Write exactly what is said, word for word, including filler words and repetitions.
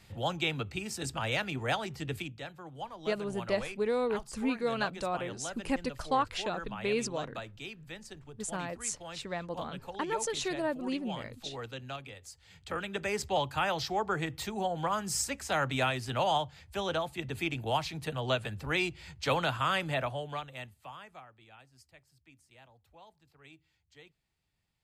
One game apiece as Miami rallied to defeat Denver one eleven. The other was a deaf widow with three grown-up daughters who kept a clock shop in Bayswater. Besides, she rambled on, I'm not so sure that I believe in marriage. For the Nuggets. Turning to baseball, Kyle Schwarber hit two home runs, six R B Is in all. Philadelphia defeating Washington eleven three. Jonah Heim had a home run and five R B Is as Texas beat Seattle twelve to three. Jake